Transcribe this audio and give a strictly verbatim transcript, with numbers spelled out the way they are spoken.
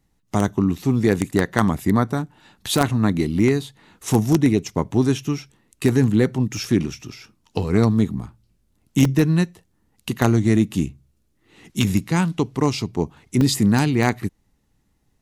Παρακολουθούν διαδικτυακά μαθήματα, ψάχνουν αγγελίες, φοβούνται για τους παππούδες τους και δεν βλέπουν τους φίλους τους. Ωραίο μείγμα. Ίντερνετ και καλογερική. Ειδικά αν το πρόσωπο είναι στην άλλη άκρη